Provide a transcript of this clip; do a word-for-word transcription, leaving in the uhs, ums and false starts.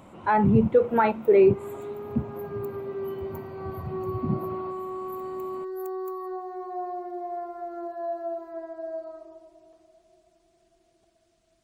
and he took my place.